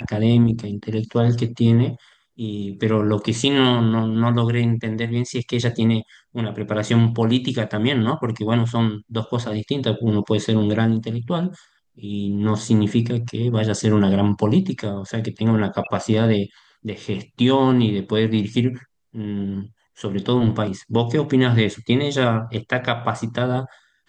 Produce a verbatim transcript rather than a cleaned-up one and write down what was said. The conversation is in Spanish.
académica, intelectual que tiene, y, pero lo que sí no, no, no logré entender bien si es que ella tiene una preparación política también, ¿no? Porque bueno, son dos cosas distintas. Uno puede ser un gran intelectual y no significa que vaya a ser una gran política, o sea, que tenga una capacidad de, de gestión y de poder dirigir, mm, sobre todo un país. ¿Vos qué opinas de eso? ¿Tiene ella, está capacitada